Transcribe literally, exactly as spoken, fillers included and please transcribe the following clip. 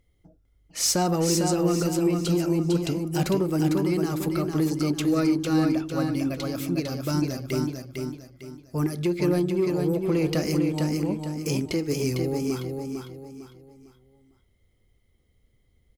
Saba owereza wa gavumenti ya Obote ate oluvannyuma naye n'afuuka pulezidenti wa Uganda wadde nga teyafugira bbanga ddene. Ono ajjukirwa nnyo olw'okuleeta engongo entebe ewooma.